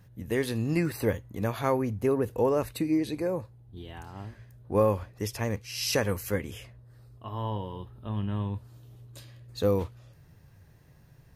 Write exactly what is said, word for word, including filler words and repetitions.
There's a new threat. You know how we dealt with Olaf two years ago? Yeah. Well, this time it's Shadow Freddy. Oh, oh no. So,